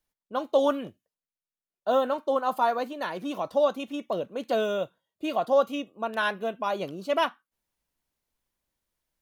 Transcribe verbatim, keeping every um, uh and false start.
น้องตุลเออน้องตูนเอาไฟล์ไว้ที่ไหนพี่ขอโทษที่พี่เปิดไม่เจอพี่ขอโทษที่มันนานเกินไปอย่างนี้ใช่ป่ะ